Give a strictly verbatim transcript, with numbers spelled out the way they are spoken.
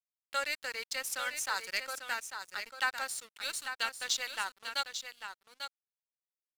तरेतरेचे सण साजरे करतात आनी ताका सुटयो सुद्दां तशे लागून